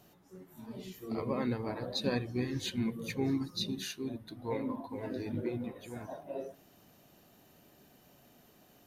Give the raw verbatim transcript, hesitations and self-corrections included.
Abana baracyari benshi mu cyumba cy'ishuri, tugomba kongera ibindi byumba.